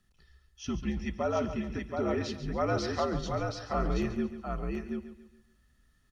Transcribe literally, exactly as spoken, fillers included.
Su principal arquitecto es Wallace Harrison, a raíz de